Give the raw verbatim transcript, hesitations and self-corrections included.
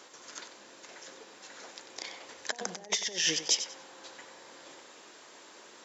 Как дальше жить?